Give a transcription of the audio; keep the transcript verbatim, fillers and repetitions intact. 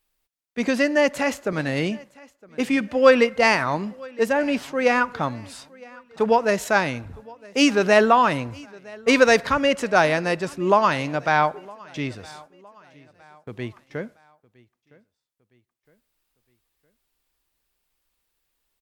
Because in their testimony, if you boil it down, there's only three outcomes to what they're saying. Either they're lying, either they've come here today and they're just lying about Jesus. Could be true.